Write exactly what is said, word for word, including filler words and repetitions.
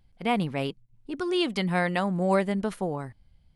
At any rate, he believed in her no more than before.